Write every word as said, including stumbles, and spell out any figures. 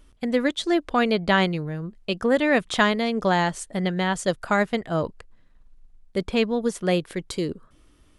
In the richly appointed dining room, a glitter of china and glass and a mass of carven oak, the table was laid for two.